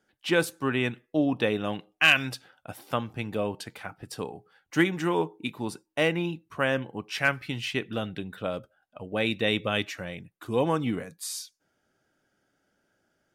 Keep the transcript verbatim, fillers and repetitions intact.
Just brilliant all day long, and a thumping goal to cap it all. Dream Draw equals any Prem or Championship London club away day by train. Come on, you Reds.